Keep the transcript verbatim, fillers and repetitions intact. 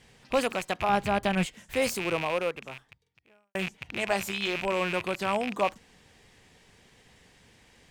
Hozok azt a pálcáltanos, főszúrom a orodba. Jaj, ne beszéljél bolondokot, ha unkap...